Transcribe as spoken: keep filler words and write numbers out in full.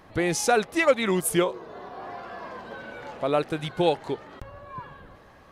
Pensa al tiro di Luzio, palla alta di poco.